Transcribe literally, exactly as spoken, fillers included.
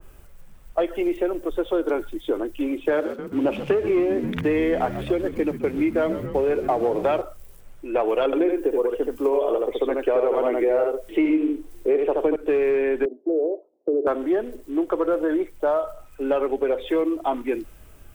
Hay que iniciar un proceso de transición, hay que iniciar una serie de acciones que nos permitan poder abordar laboralmente, por ejemplo, a las personas que ahora van a quedar sin esa fuente de empleo, pero también nunca perder de vista la recuperación ambiental.